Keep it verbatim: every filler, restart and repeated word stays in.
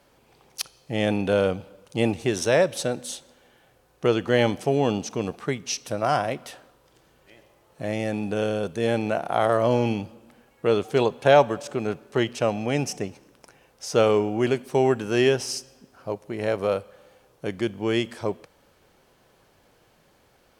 And uh, in his absence, Brother Graham Thorne's going to preach tonight. And uh, then our own Brother Philip Talbert's going to preach on Wednesday. So we look forward to this. Hope we have a, a good week. Hope